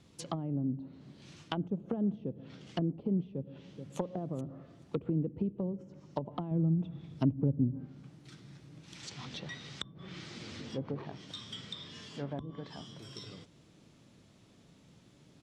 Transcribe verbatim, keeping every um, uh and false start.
island, and to friendship and kinship forever between the peoples of Ireland and Britain. Sláinte. Your good health. Your very good health.